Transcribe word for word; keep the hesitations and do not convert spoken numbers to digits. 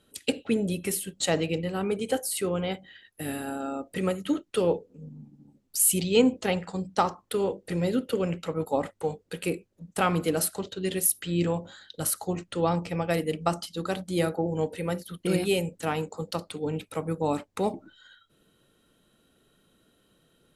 E quindi che succede? Che nella meditazione, eh, prima di tutto, mh, si rientra in contatto, prima di tutto, con il proprio corpo, perché tramite l'ascolto del respiro, l'ascolto anche magari del battito cardiaco, uno prima di tutto Sì. rientra in contatto con il proprio corpo